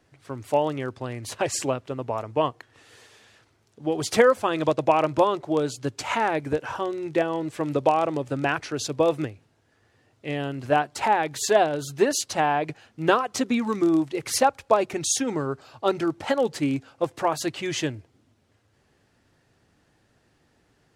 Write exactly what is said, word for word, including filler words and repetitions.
from falling airplanes, I slept on the bottom bunk. What was terrifying about the bottom bunk was the tag that hung down from the bottom of the mattress above me. And that tag says, "This tag not to be removed except by consumer under penalty of prosecution."